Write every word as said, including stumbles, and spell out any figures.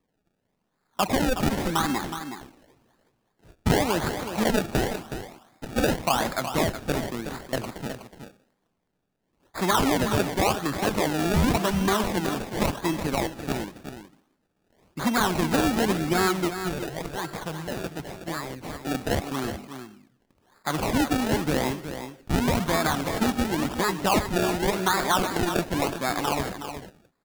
Ako yung mana. Polish terrified of dark spaces everything. Surrounded by darkness, there's a lot of emotion that's plugged into that thing. You see, when I was a really, really young, I had that tremendous experience in the bedroom. I was sleeping one day, in my bed, I was sleeping in this dark room one night, I was sleeping like that, and I was